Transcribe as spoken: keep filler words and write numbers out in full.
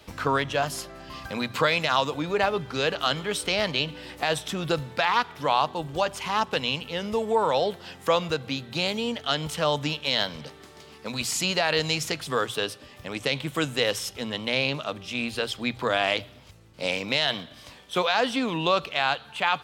encourage us. And we pray now that we would have a good understanding as to the backdrop of what's happening in the world from the beginning until the end. And we see that in these six verses. And we thank you for this. In the name of Jesus, we pray. Amen. So as you look at chapter